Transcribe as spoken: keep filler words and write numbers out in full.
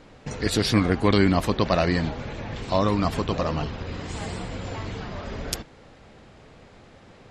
Eso es un recuerdo y una foto para bien. Ahora una foto para mal.